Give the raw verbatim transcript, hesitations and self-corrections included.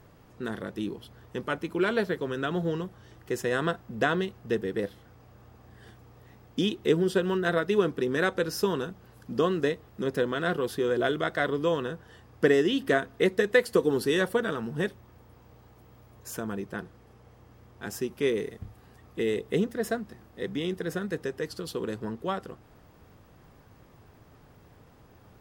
narrativos. En particular les recomendamos uno que se llama Dame de beber. Y es un sermón narrativo en primera persona donde nuestra hermana Rocío del Alba Cardona predica este texto como si ella fuera la mujer samaritana. Así que eh, es interesante, es bien interesante este texto sobre Juan cuatro.